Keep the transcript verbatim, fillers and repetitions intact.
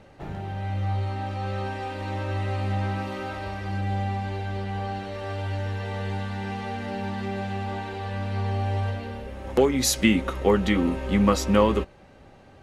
Before you speak or do, you must know the